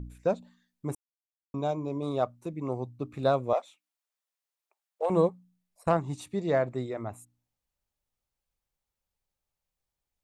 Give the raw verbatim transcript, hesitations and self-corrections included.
Mesela anneannemin yaptığı bir nohutlu pilav var. Onu sen hiçbir yerde yiyemezsin.